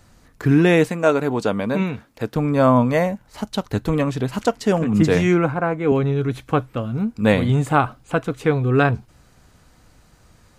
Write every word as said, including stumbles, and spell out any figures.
근래의 생각을 해보자면은 음. 대통령의 사적 대통령실의 사적 채용 문제, 지지율 하락의 원인으로 짚었던 네. 뭐 인사 사적 채용 논란.